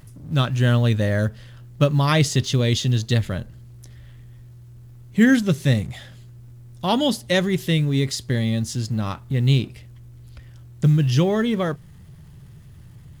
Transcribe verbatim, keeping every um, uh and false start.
not generally there, but my situation is different. Here's the thing. Almost everything we experience is not unique. The majority of our